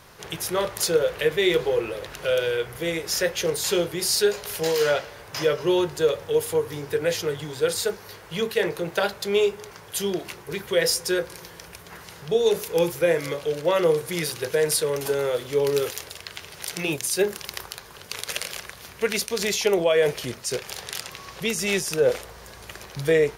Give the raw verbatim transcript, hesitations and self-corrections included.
it's not uh, available uh, the section service for uh, the abroad uh, or for the international users, you can contact me to request uh, both of them or one of these, depends on uh, your uh, needs, predisposition Hawaiian kit. This is uh, the